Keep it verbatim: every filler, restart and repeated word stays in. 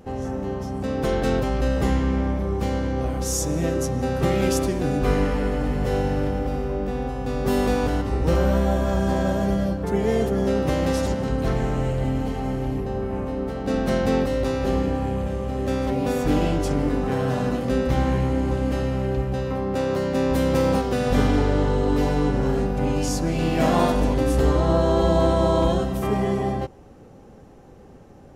Our sins and grace to bear. What a privilege to give everything to God in prayer. Oh, what peace we often forfeit.